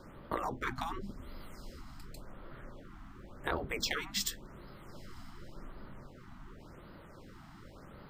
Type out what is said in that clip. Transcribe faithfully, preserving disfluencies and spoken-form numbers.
I'll log back on. That will be changed.